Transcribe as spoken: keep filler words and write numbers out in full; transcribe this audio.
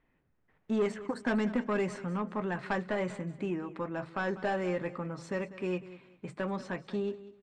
Y es justamente por eso, ¿no? Por la falta de sentido, por la falta de reconocer que estamos aquí